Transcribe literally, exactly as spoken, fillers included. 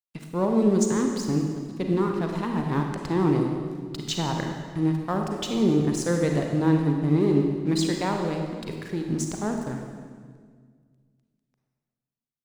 If Roland was absent, he could not have had half the town in to chatter, and if Arthur Channing asserted that none had been in, Mister Galloway could give credence to Arthur.